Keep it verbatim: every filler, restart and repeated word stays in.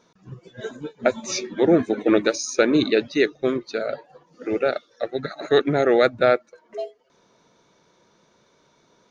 Ati “Murumva ukuntu Gasani yagiye kumbyarura avuga ko ntari uwa Data.